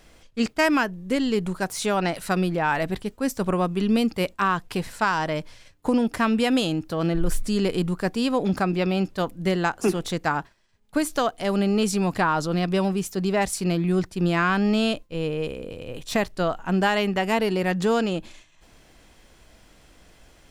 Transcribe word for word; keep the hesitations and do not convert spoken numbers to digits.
il tema dell'educazione familiare, perché questo probabilmente ha a che fare con un cambiamento nello stile educativo, un cambiamento della società. Questo è un ennesimo caso, ne abbiamo visto diversi negli ultimi anni e certo andare a indagare le ragioni